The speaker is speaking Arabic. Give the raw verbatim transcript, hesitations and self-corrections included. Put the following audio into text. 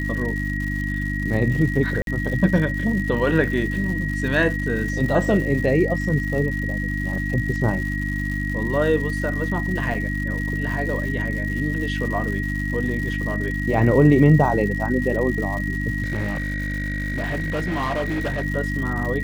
فاروق. ما هي دي الفكره. طب اقول لك ايه، سمعت انت اصلا انت ايه اصلا ستايلك في الاغاني؟ يعني بتحب تسمع ايه؟ والله بص انا بسمع كل حاجه، يعني كل حاجه واي حاجه، يعني انجلش ولا عربي؟ قول لي انجلش ولا عربي. يعني قول لي من ده على ده. تعال نبدا الاول بالعربي. بتحب تسمع ايه عربي؟ بحب اسمع عربي، بحب اسمع